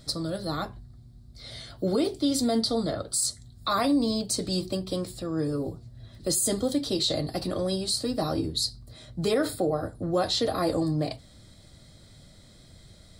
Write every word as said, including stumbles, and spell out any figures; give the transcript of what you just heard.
mental note of that. With these mental notes, I need to be thinking through the simplification. I can only use three values. Therefore, what should I omit?